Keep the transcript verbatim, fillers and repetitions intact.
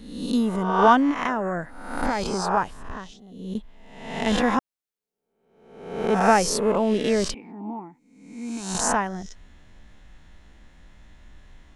even one hour, cried his wife passionately, and her advice would only irritate her more. He remained silent.